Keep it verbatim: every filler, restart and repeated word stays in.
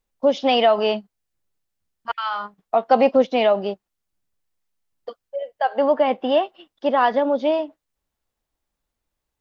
खुश नहीं रहोगे। हाँ, और कभी खुश नहीं रहोगी। तो फिर तब भी वो कहती है कि राजा मुझे